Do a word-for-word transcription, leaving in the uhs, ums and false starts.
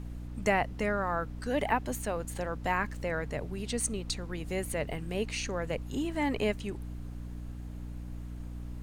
that there are good episodes that are back there that we just need to revisit and make sure that even if you